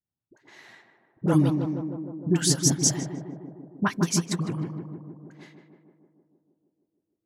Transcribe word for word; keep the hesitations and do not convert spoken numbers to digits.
Promiň, dusil jsem se. Pať tisíc korun.